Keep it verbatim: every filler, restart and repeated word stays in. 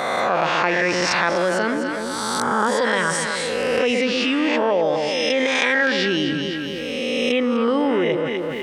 Carbohydrate metabolism. Muscle mass plays a huge role in energy, in mood,